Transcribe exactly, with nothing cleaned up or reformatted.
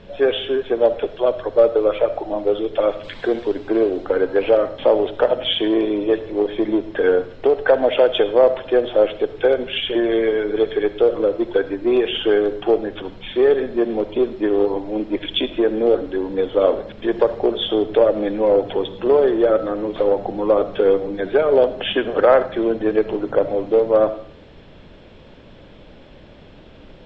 Și se va întâmpla probabil așa cum am văzut astăzi câmpuri greu care deja s-au uscat și este ofilit. Tot cam așa ceva putem să așteptăm și referitor la vita de vie și pomii fructiferi din motiv de un deficit enorm de umezeală. Pe parcursul toamnei nu au fost ploi, iarna nu s-au acumulat umezeală și rar pe unde Republica Moldova